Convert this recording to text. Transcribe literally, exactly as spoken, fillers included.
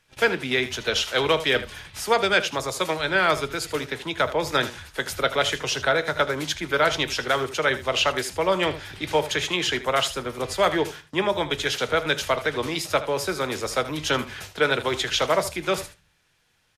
w N B A czy też w Europie. Słaby mecz ma za sobą Enea A Z S Politechnika Poznań. W ekstraklasie koszykarek akademiczki wyraźnie przegrały wczoraj w Warszawie z Polonią i po wcześniejszej porażce we Wrocławiu nie mogą być jeszcze pewne czwartego miejsca po sezonie zasadniczym. Trener Wojciech Szawarski dost